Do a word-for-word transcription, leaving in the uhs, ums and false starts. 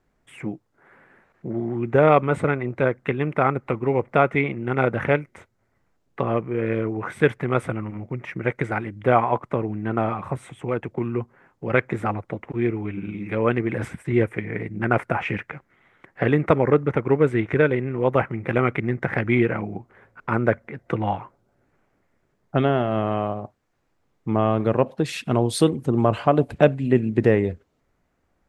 السوق. وده مثلا انت اتكلمت عن التجربة بتاعتي ان انا دخلت، طب آه، وخسرت مثلا وما كنتش مركز على الابداع اكتر، وان انا اخصص وقت كله واركز على التطوير والجوانب الاساسية في ان انا افتح شركة. هل انت مريت بتجربة زي كده؟ لان واضح من كلامك ان انت خبير او عندك اطلاع. انا ما جربتش، انا وصلت لمرحلة قبل البداية.